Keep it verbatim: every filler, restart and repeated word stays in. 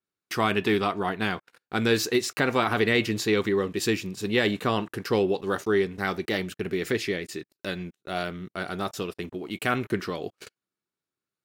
trying to do that right now. And there's it's kind of like having agency over your own decisions. And yeah, you can't control what the referee and how the game's going to be officiated and um, and that sort of thing. But what you can control